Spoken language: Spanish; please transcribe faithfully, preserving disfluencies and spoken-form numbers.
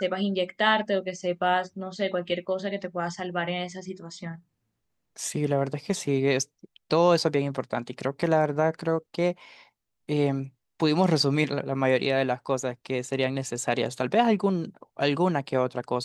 sepas inyectarte o que sepas, no sé, cualquier cosa que te pueda salvar en esa situación. Sí, la verdad es que sí, es, todo eso es bien importante y creo que la verdad creo que em, pudimos resumir la, la mayoría de las cosas que serían necesarias, tal vez algún, alguna que otra cosa